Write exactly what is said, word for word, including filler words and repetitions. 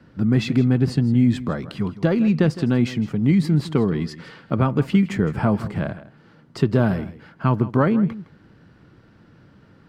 The Michigan Medicine Newsbreak, your daily destination for news and stories about the future of healthcare. Today, how the brain...